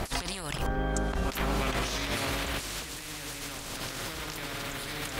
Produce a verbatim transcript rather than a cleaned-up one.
superiori.